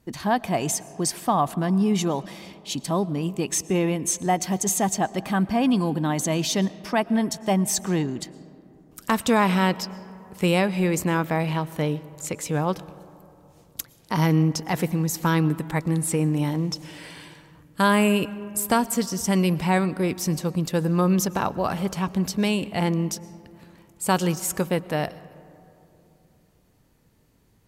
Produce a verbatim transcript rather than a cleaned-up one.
But her case was far from unusual. She told me the experience led her to set up the campaigning organisation Pregnant Then Screwed. After I had Theo, who is now a very healthy six-year-old, and everything was fine with the pregnancy in the end, I started attending parent groups and talking to other mums about what had happened to me, and sadly discovered that